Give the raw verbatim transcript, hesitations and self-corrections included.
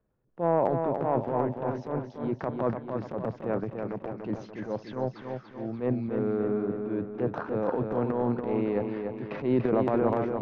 Pas, on peut pas avoir une personne qui est capable de s'adapter avec n'importe quelle situation ou même euh, d'être euh, autonome et euh, de créer de la valeur ajoutée.